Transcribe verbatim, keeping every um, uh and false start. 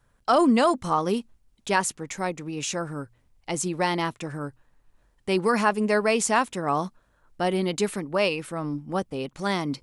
"Oh no, Polly," Jasper tried to reassure her as he ran after her. They were having their race after all, but in a different way from what they had planned.